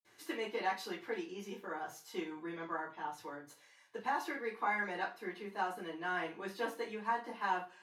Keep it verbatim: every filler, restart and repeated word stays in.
To make it actually pretty easy for us to remember our passwords. The password requirement up through two thousand nine was just that you had to have